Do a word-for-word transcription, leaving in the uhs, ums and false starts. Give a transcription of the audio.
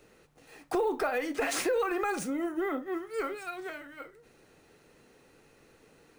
後悔いたしております。